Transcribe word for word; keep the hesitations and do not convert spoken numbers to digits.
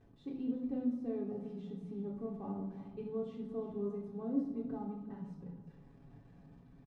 She even told Sir that he should see her profile in what she thought was its most becoming aspect.